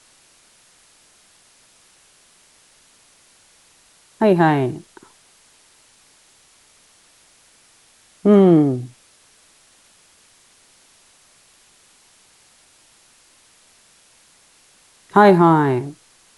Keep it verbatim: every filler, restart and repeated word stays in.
はいはい。うん。はいはい。